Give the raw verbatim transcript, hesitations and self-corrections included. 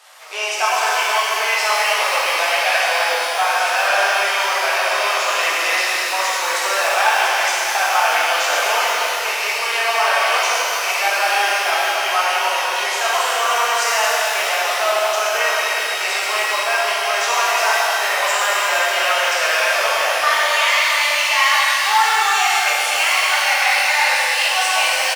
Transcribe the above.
Bien, estamos aquí con Teresa Orrego, propietaria de Caracol, para tratar de dar un poquito contarle a todos los oyentes, por supuesto, de la radio, que es tan maravillosa. Yo que tengo ya lo maravilloso, que es la radio del cambio climático, y estamos en una universidad que le ha costado mucho el verde, y eso es muy importante, y por eso, Vanessa, tenemos una invitada aquí en la Universidad de Colombia. Adriana, una invitada muy, muy especial, porque acá en la recibimos, que es